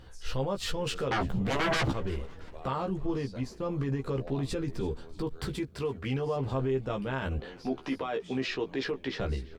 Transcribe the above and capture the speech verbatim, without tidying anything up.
সমাজ সংস্কারক ভাবে তার উপরে বিশ্রাম বেদেকর পরিচালিত তথ্যচিত্র বিনোবা ভাবে দ্য ম্যান মুক্তি পায় উনিশশো তেষট্টি সালে।